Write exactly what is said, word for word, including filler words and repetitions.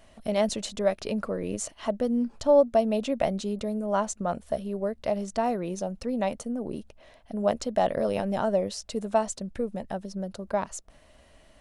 in answer to direct inquiries, had been told by Major Benji during the last month that he worked at his diaries on three nights in the week and went to bed early on the others, to the vast improvement of his mental grasp.